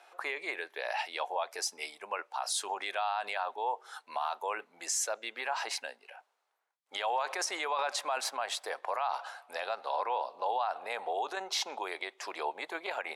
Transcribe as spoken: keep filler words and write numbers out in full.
그에게 이르되 여호와께서 네 이름을 바수홀이라 아니하고 마골 밋사빕이라 하시느니라. 여호와께서 이와 같이 말씀하시되 보라 내가 너로 너와 내 모든 친구에게 두려움이 되게 하리니